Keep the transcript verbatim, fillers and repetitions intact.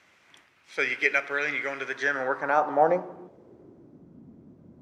So you're getting up early and you're going to the gym and working out in the morning?